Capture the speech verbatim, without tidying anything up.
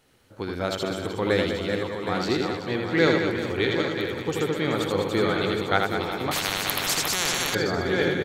που διδάσκονται στο κολέγιο μαζί με επιπλέον πληροφορίες όπως το τμήμα στο οποίο ανήκει το κάθε μάθημα.